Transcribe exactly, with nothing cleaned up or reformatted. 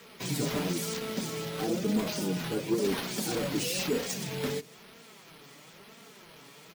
Zombies. Out of the muscle that rose out of the shit.